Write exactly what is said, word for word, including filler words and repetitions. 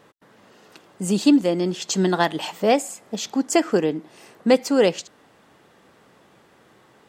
Zik imdanen keččmen ɣer lḥebs acku ttakren, ma d tura